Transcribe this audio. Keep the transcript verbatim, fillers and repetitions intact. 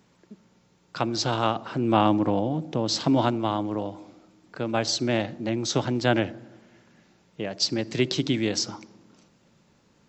감사한 마음으로 또 사모한 마음으로 그 말씀의 냉수 한 잔을 이 아침에 들이키기 위해서